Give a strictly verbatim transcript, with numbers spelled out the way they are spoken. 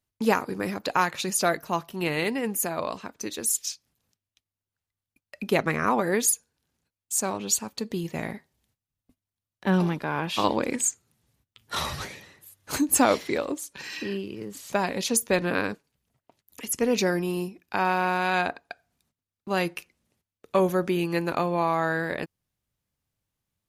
yeah, we might have to actually start clocking in. And so I'll have to just get my hours. So I'll just have to be there. Oh my gosh. Always. That's how it feels. Jeez. But it's just been a, it's been a journey. Uh, like over being in the O R and